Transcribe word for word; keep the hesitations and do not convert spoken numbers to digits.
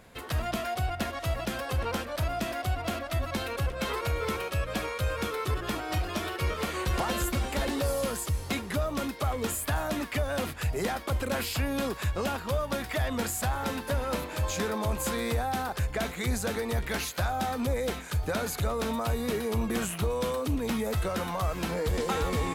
Под стук колес и гомон полустанков я потрошил лоховых коммерсантов. Чермонцы я, как из огня каштаны, таскал в мои бездонные карманы.